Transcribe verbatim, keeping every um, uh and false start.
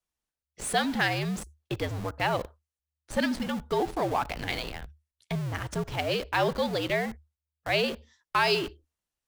Sometimes it doesn't work out. Sometimes we don't go for a walk at nine a.m. and that's okay. I will go later, right? I